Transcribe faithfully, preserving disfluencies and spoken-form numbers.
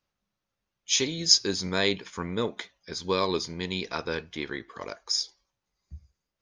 Cheese is made from milk as well as many other dairy products.